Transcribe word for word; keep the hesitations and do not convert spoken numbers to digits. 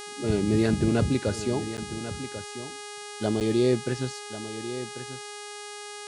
eh, mediante una aplicación. Eh, mediante una aplicación. La mayoría de empresas, la mayoría de empresas